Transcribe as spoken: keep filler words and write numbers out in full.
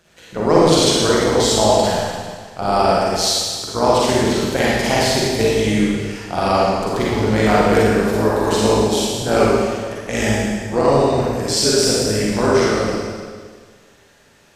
You know, Rome is just a great little small town. Uh, it's, Broad Street is a fantastic venue uh, for people who may not have been there before. Of course, locals know. And Rome, it sits at the merger of